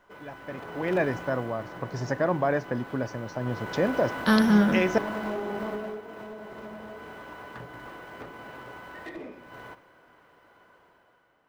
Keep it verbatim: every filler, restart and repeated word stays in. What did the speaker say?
la precuela de Star Wars, porque se sacaron varias películas en los años ochenta. Ajá. Esa...